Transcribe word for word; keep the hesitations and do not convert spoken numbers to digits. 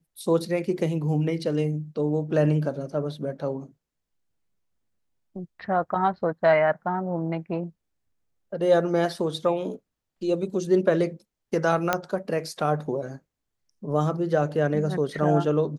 सोच रहे हैं कि कहीं घूमने ही चले, तो वो प्लानिंग कर रहा था बस बैठा हुआ। अच्छा, कहाँ सोचा है यार, कहाँ घूमने की? अरे यार मैं सोच रहा हूँ कि अभी कुछ दिन पहले केदारनाथ का ट्रैक स्टार्ट हुआ है, वहां भी जाके आने का सोच रहा अच्छा। हूँ। चलो